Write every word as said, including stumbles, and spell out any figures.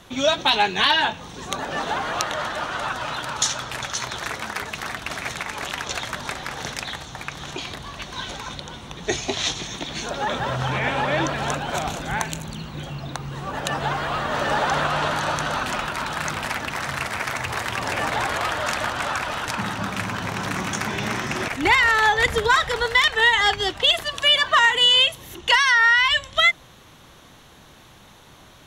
ayuda para nada. Now let's welcome a member of the Peace and Freedom Party, Sky.